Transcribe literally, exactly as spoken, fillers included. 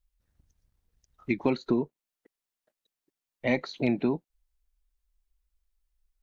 equals to x into